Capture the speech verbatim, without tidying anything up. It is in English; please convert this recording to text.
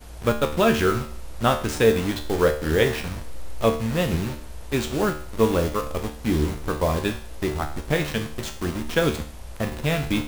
But the pleasure, not to say the useful recreation, of many is worth the labor of a few, provided the occupation is freely chosen, and can be